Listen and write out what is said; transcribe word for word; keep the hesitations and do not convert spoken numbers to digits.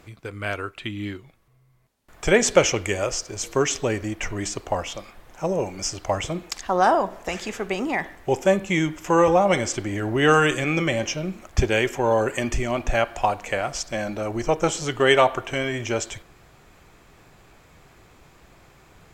that matter to you. Today's special guest is First Lady Teresa Parson. Hello, Missus Parson. Hello. Thank you for being here. Well, thank you for allowing us to be here. We are in the mansion today for our N T on Tap podcast, and uh, we thought this was a great opportunity just to